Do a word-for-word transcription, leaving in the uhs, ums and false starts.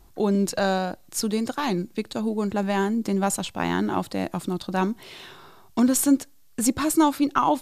Und äh, zu den dreien, Victor Hugo und Laverne, den Wasserspeiern auf, der, auf Notre Dame. Und es sind, sie passen auf ihn auf,